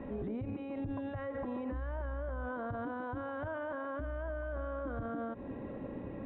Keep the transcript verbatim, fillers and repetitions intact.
لملتنا